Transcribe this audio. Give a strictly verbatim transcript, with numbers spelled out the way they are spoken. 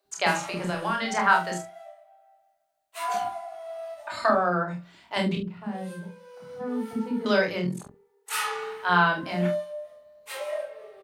guest because I wanted to have this her and because her particular in um and